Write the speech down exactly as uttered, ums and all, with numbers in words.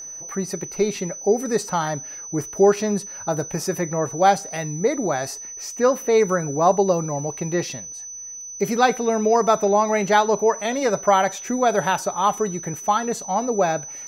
Precipitation over this time, with portions of the Pacific Northwest and Midwest still favoring well below normal conditions. If you'd like to learn more about the long-range outlook or any of the products TrueWeather has to offer, you can find us on the web